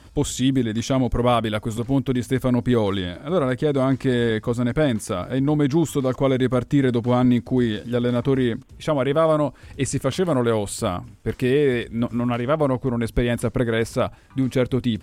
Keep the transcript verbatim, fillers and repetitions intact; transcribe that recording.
possibile, diciamo probabile a questo punto di Stefano Pioli. Allora le chiedo anche cosa ne pensa. È il nome giusto dal quale ripartire dopo anni in cui gli allenatori, diciamo, arrivavano e si facevano le ossa perché no, non arrivavano con un'esperienza pregressa di un certo tipo.